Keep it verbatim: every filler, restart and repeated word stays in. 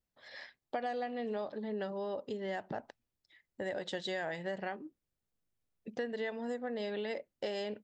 Para la Leno- Lenovo IdeaPad de ocho gigabytes de RAM, tendríamos disponible en